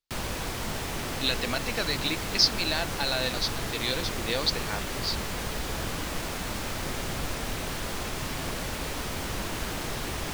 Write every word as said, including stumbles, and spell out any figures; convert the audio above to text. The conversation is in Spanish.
La temática del clic es similar a la de los anteriores videos de Harness.